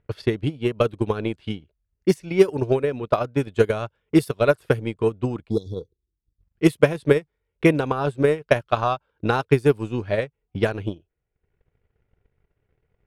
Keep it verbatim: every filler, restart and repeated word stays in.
طرف سے بھی یہ بدگمانی تھی، اس لیے انہوں نے متعدد جگہ اس غلط فہمی کو دور کیا ہے۔ اس بحث میں کہ نماز میں قہقہا ناقض وضو ہے یا نہیں۔